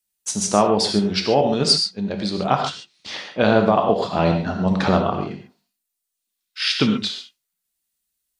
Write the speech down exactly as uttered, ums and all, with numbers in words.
als ein Star Wars-Film gestorben ist, in Episode acht, äh, war auch ein Mon Calamari. Stimmt.